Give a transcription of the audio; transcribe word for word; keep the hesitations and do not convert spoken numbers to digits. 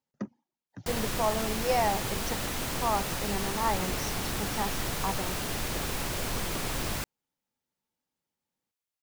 In the following year, it took part in an alliance to protest Adolf.